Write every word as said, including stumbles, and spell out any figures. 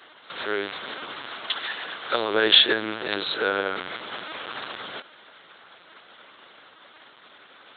through. Elevation is uh,